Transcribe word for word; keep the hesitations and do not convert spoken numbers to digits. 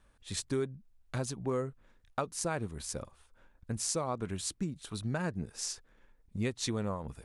She stood, as it were, outside of herself, and saw that her speech was madness. Yet she went on with it.